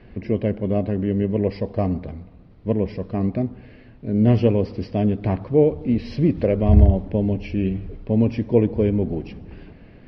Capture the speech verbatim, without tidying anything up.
Čuo taj podatak, bio mi je vrlo šokantan. Vrlo šokantan. Nažalost je stanje takvo i svi trebamo pomoći, pomoći koliko je moguće.